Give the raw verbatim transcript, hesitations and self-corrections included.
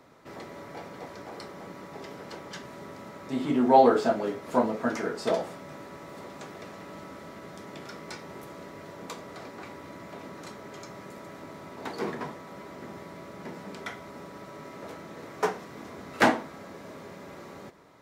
the heated roller assembly from the printer itself.